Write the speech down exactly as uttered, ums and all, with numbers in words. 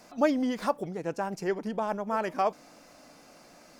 ไม่มีครับผมอยากจะจ้างเชฟมาที่บ้านมากๆเลยครับ